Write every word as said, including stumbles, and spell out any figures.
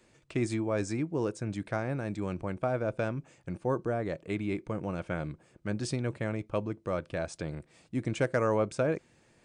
K Z Y Z will at Ukiah ninety-one point five F M and Fort Bragg at eighty-eight point one F M. Mendocino County Public Broadcasting. You can check out our website